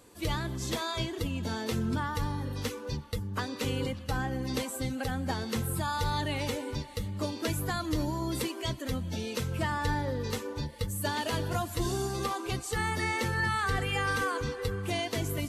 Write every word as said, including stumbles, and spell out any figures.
Spiaggia in riva al mar, anche le palme sembrano danzare con questa musica tropical. Sarà il profumo che c'è nell'aria che veste i